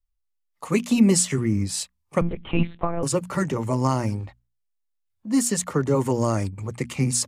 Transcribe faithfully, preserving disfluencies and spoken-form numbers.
Quickie Mysteries from the Case Files of Cordova Line. This is Cordova Line with the case